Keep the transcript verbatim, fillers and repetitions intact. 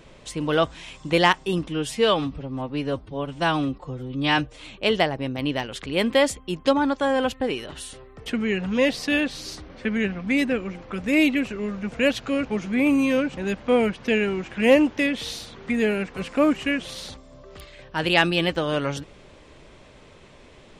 símbolo de la inclusión promovido por Down Coruña. Él da la bienvenida a los clientes y toma nota de los pedidos. Subir mesas, servir bebida, os bocadillos, os refrescos, os viños, e despois ter os clientes, piden as cousas. Adrián viene todos los días